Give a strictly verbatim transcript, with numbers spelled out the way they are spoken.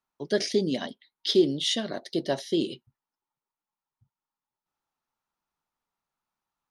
dy lluniau cyn siarad gyda thi.